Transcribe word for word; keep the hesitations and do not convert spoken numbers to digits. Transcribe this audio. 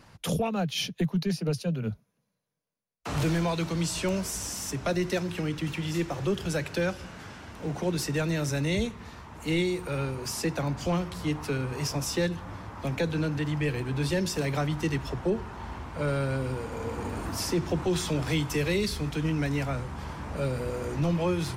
Trois matchs. Écoutez Sébastien Deneux. De mémoire de commission, c'est pas des termes qui ont été utilisés par d'autres acteurs au cours de ces dernières années et euh, c'est un point qui est euh, essentiel dans le cadre de notre délibéré. Le deuxième, c'est la gravité des propos. Euh, ces propos sont réitérés, sont tenus de manière euh, nombreuse